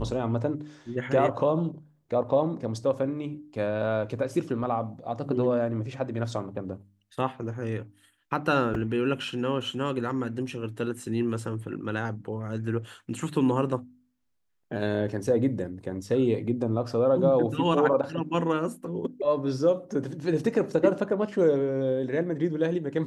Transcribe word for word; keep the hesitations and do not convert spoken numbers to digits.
المصريه عامه، دي حقيقة. كارقام كارقام كمستوى فني، ك... كتاثير في الملعب، اعتقد هو يعني ما فيش حد بينافسه على المكان ده. صح، ده حقيقة. حتى اللي بيقول لك الشناوي الشناوي يا جدعان ما قدمش غير ثلاث سنين مثلا في الملاعب، وقاعد دلوقتي انت شفته النهارده. آه كان سيء جدا، كان سيء جدا لاقصى درجه، وفي بيدور على كوره الكورة دخل. بره يا اسطى هو. اه بالظبط. تف- تفتكر افتكرت فاكر ماتش آه، ريال مدريد والاهلي، ما كان